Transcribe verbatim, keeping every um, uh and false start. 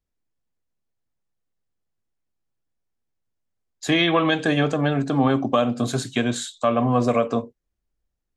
Sí, igualmente yo también ahorita me voy a ocupar, entonces si quieres, hablamos más de rato.